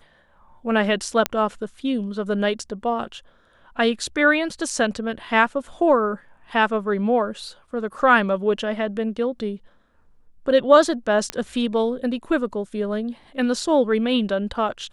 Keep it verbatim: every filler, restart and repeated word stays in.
When I had slept off the fumes of the night's debauch, I experienced a sentiment half of horror, half of remorse, for the crime of which I had been guilty. But it was at best a feeble and equivocal feeling, and the soul remained untouched.